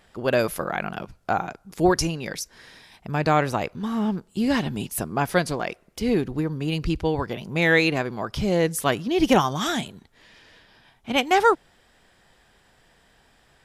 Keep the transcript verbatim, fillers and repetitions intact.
widow for, I don't know, uh, fourteen years. And my daughter's like, Mom, you got to meet some. My friends are like, dude, we're meeting people. We're getting married, having more kids. Like, you need to get online. And it never